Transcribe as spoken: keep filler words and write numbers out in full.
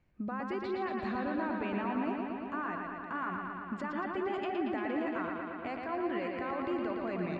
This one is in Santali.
ᱵᱟᱡᱮᱴ ᱨᱮᱭᱟᱜ ᱫᱷᱟᱨᱚᱱᱟ ᱵᱮᱱᱟᱣ ᱢᱮ ᱟᱨ ᱟᱢ ᱡᱟᱦᱟᱸ ᱛᱤᱱᱟᱹᱜ ᱮᱢ ᱫᱟᱲᱮᱭᱟᱜᱼᱟ ᱮᱠᱟᱣᱩᱱᱴ ᱨᱮ ᱠᱟᱹᱣᱰᱤ ᱫᱚᱦᱚᱭ ᱢᱮ ᱾